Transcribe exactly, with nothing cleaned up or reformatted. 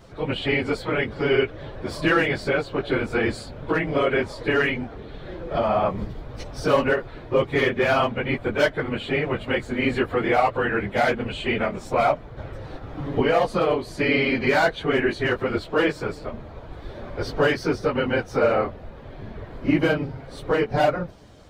Machines. This would include the steering assist, which is a spring-loaded steering um, cylinder located down beneath the deck of the machine, which makes it easier for the operator to guide the machine on the slab. We also see the actuators here for the spray system. The spray system emits a even spray pattern